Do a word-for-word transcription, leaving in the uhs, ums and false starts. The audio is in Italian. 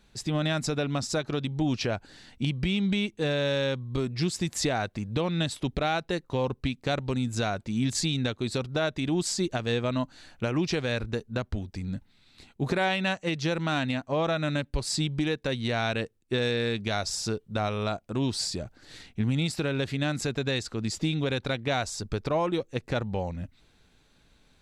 testimonianza del massacro di Bucha, i bimbi eh, giustiziati, donne stuprate, corpi carbonizzati, il sindaco, i soldati russi avevano la luce verde da Putin. Ucraina e Germania, ora non è possibile tagliare eh, gas dalla Russia. Il ministro delle finanze tedesco, distinguere tra gas, petrolio e carbone.